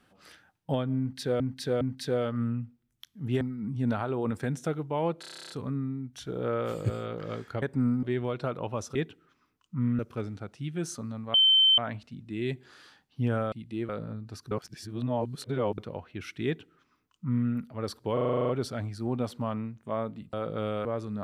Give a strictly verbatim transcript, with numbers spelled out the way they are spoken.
Und, und, und ähm, wir haben hier eine Halle ohne Fenster gebaut und äh, Kapetten, wir wollten halt auch was red, Repräsentatives, und dann war eigentlich die Idee, hier die Idee war, das Gebäude heute auch hier steht. Aber das Gebäude ist eigentlich so, dass man, war, die, äh, war so eine